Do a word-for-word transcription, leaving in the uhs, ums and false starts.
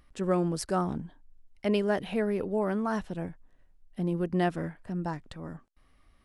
Jerome was gone, and he let Harriet Warren laugh at her, and he would never come back to her.